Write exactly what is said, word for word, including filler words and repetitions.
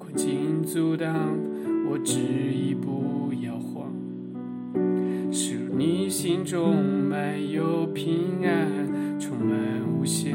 困境阻挡，我执意不要慌。是你心中满有平安，充满无限